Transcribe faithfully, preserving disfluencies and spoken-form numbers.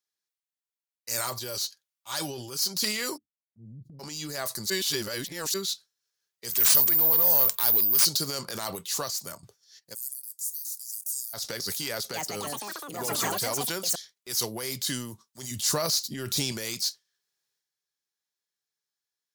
And I'll just, I will listen to you. Tell me you have consideration. If there's something going on, I would listen to them and I would trust them. And aspects, a key aspect of emotional intelligence. It's a way to, when you trust your teammates,